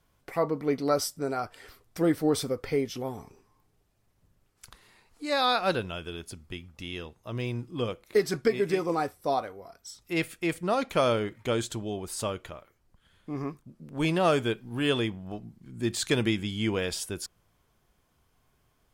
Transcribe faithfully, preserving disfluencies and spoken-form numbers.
probably less than a three-fourths of a page long. Yeah, I don't know that it's a big deal. I mean, look... It's a bigger it, deal than I thought it was. If if Noko goes to war with Soko, mm-hmm. we know that really it's going to be the U S that's